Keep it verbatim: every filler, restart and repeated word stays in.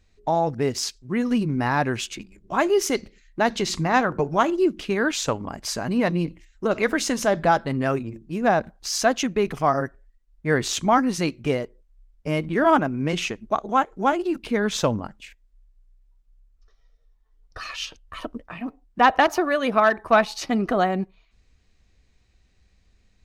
all this really matters to you? Why does it not just matter, but why do you care so much, Sonny? I mean, look, ever since I've gotten to know you, you have such a big heart. You're as smart as they get, and you're on a mission. Why, why, why do you care so much? Gosh, I don't, I don't, that, that's a really hard question, Glenn.